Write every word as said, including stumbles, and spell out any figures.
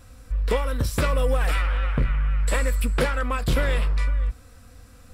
Ball in the solo way. And if you pattern my trend,